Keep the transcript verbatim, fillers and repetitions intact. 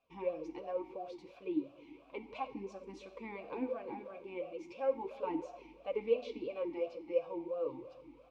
homes and they were forced to flee. And patterns of this recurring over and over again, these terrible floods that eventually inundated their whole world.